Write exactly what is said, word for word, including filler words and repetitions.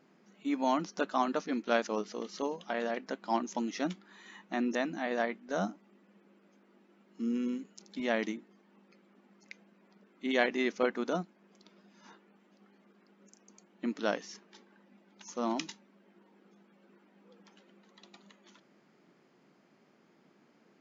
he wants the count of employees also. So I write the count function and then I write the mm, E I D. E I D refer to the employees from